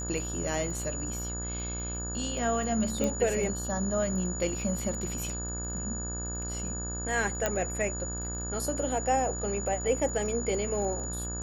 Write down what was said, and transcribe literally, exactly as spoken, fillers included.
complejidad del servicio. Y ahora me estoy Súper especializando bien. en inteligencia artificial. Sí. Ah, está perfecto. Nosotros acá con mi pareja también tenemos